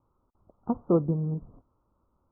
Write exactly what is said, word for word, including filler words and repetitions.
Особенность.